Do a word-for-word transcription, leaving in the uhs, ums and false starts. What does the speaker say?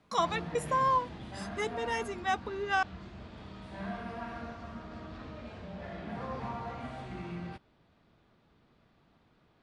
ขอเป็นพิซซ่าเล่นไม่ได้จริงแม่เปื้อน